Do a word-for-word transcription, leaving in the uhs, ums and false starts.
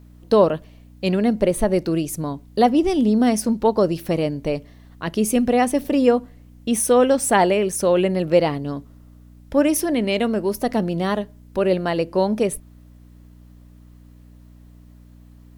Thor, en una empresa de turismo. La vida en Lima es un poco diferente. Aquí siempre hace frío y solo sale el sol en el verano. Por eso en enero me gusta caminar por el malecón que está